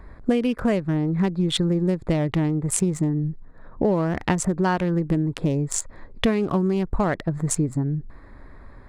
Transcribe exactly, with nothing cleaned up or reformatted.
Lady Clavering had usually lived there during the season, or, as had latterly been the case, during only a part of the season.